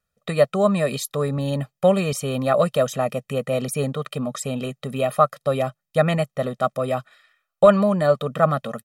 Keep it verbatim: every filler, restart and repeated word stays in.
tiettyjä tuomioistuimiin, poliisiin ja oikeuslääketieteellisiin tutkimuksiin liittyviä faktoja ja menettelytapoja on muunneltu dramaturgiaan.